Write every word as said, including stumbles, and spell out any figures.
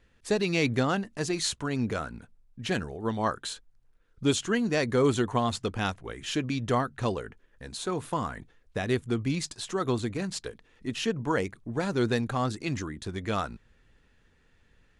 Setting a gun as a spring gun. General remarks. The string that goes across the pathway should be dark colored and so fine that if the beast struggles against it, it should break rather than cause injury to the gun.